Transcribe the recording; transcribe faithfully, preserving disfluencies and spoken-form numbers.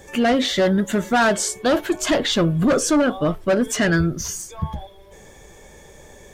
legislation provides no protection whatsoever for the tenants.